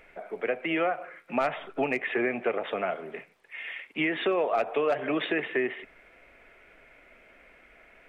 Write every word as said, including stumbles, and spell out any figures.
La cooperativa más un excedente razonable. Y eso a todas luces es